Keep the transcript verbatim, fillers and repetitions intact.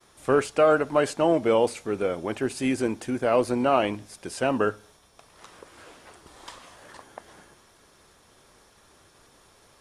First start of my snowmobiles for the winter season two thousand nine. It's December.